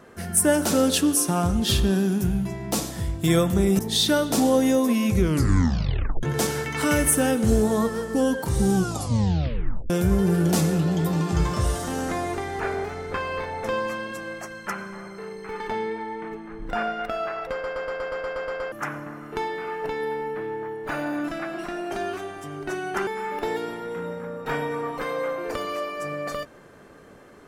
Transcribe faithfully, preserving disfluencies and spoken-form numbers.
在何处藏身？有没有想过有一个人还在默默苦苦等？